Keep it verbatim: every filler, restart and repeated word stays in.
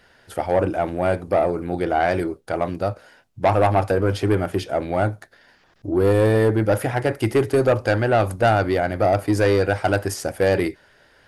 في حوار الامواج بقى والموج العالي والكلام ده. البحر الاحمر تقريبا شبه ما فيش امواج. وبيبقى في حاجات كتير تقدر تعملها في دهب، يعني بقى في زي رحلات السفاري.